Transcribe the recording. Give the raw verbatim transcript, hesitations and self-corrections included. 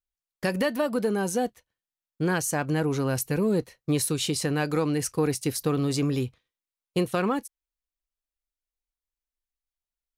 Когда два года назад НАСА обнаружила астероид, несущийся на огромной скорости в сторону Земли, информация